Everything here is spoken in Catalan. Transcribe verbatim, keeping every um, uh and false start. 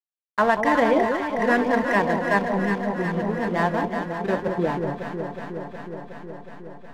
A la cara est, grans arcades d'arc fornit emmurallada i repepiada.